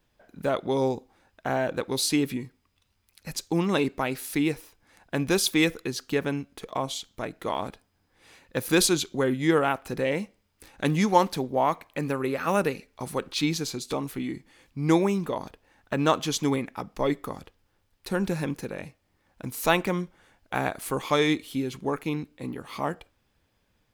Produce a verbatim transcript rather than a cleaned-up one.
that will uh, that will save you. It's only by faith, and this faith is given to us by God. If this is where you're at today, and you want to walk in the reality of what Jesus has done for you, knowing God, and not just knowing about God, turn to Him today and thank Him uh, for how He is working in your heart.